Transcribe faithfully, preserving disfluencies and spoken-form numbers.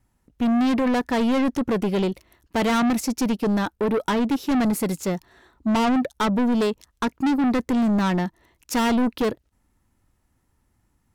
പിന്നീടുള്ള കൈയെഴുത്തുപ്രതികളിൽ പരാമർശിച്ചിരിക്കുന്ന ഒരു ഐതിഹ്യമനുസരിച്ച് മൗണ്ട് അബുവിലെ അഗ്നികുണ്ഡത്തിൽ നിന്നാണ് ചാലൂക്യർ